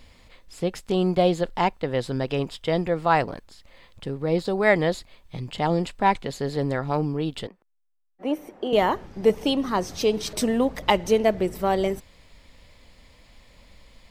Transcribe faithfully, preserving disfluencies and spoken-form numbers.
sixteen days of activism against gender violence to raise awareness and challenge practices in their home region. This year, the theme has changed to look at gender-based violence